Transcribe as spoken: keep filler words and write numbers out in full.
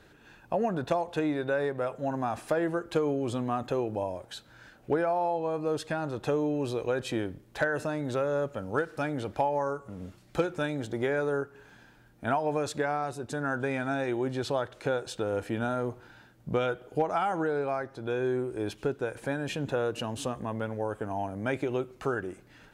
I wanted to talk to you today about one of my favorite tools in my toolbox. We all love those kinds of tools that let you tear things up and rip things apart and put things together. And all of us guys, it's in our D N A, we just like to cut stuff, you know. But what I really like to do is put that finishing touch on something I've been working on and make it look pretty.